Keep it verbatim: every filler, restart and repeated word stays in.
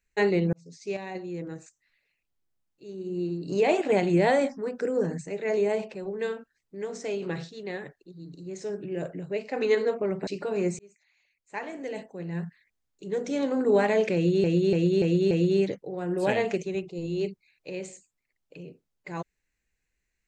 en lo social y demás. Y, y hay realidades muy crudas, hay realidades que uno no se imagina y, y eso lo- los ves caminando por los chicos y decís, salen de la escuela y no tienen un lugar al que ir, ir, ir, ir, ir, o al lugar al Sí, que tienen que ir es eh, caótico.